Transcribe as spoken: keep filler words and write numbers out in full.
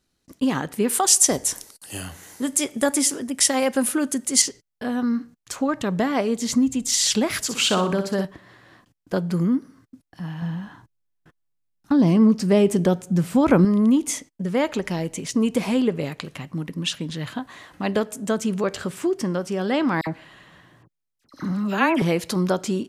ja, het weer vastzet. Ja. Dat, dat is wat ik zei, eb en vloed. Het, is, um, het hoort daarbij. Het is niet iets slechts of zo dat we dat doen. Uh, alleen moeten weten dat de vorm niet de werkelijkheid is. Niet de hele werkelijkheid, moet ik misschien zeggen. Maar dat, dat die wordt gevoed en dat die alleen maar waarde heeft omdat die